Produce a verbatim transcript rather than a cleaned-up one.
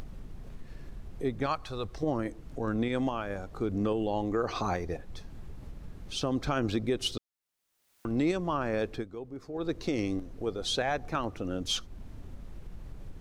It got to the point where Nehemiah could no longer hide it. Sometimes it gets to for Nehemiah to go before the king with a sad countenance,